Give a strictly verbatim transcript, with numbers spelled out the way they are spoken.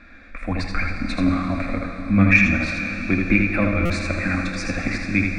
before his presence on the hearthrug, motionless, with big elbows stuck out of said hastily